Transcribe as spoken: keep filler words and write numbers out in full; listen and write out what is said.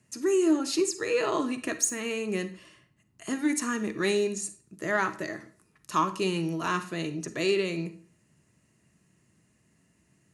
It's real. She's real, he kept saying. And every time it rains, they're out there talking, laughing, debating.